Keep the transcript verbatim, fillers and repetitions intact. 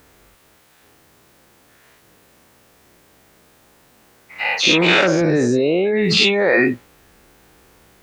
Tinha que fazer desenho, tinha...